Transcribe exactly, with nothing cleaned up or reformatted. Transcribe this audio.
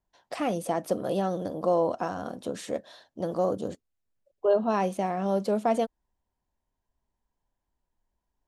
看一下怎么样能够啊、就是能够就是规划一下，然后就是发现。